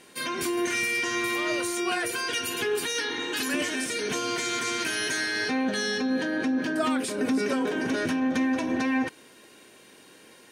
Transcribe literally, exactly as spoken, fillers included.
Dark Let's go.